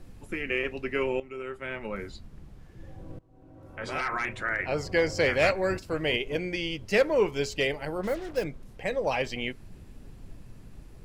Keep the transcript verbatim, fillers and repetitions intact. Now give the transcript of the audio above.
and able to go home to their families. That's not right, Trey. I was going to say, that works for me. In the demo of this game, I remember them penalizing you